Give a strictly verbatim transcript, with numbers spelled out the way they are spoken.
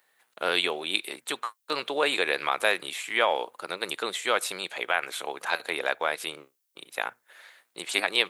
呃，有一就更多一个人嘛，在你需要可能跟你更需要亲密陪伴的时候，他可以来关心你一下。你平常你也